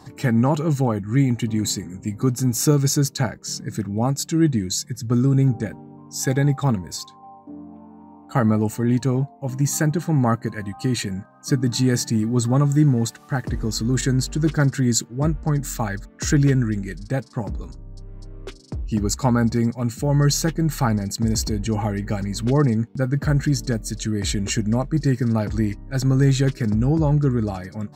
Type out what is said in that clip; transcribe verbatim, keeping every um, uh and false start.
cannot avoid reintroducing the goods and services tax if it wants to reduce its ballooning debt, said an economist. Carmelo Forlito of the Center for Market Education said the G S T was one of the most practical solutions to the country's one point five trillion ringgit debt problem. He was commenting on former Second Finance Minister Johari Ghani's warning that the country's debt situation should not be taken lightly, as Malaysia can no longer rely on